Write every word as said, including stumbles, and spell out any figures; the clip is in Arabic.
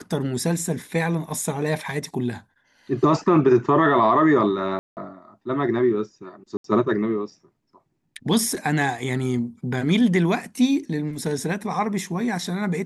اكتر مسلسل فعلا اثر عليا في حياتي كلها. انت اصلا بتتفرج على عربي ولا افلام اجنبي بس، مسلسلات اجنبي بس؟ صح. بص انا يعني بميل دلوقتي للمسلسلات العربي شويه، عشان انا بقيت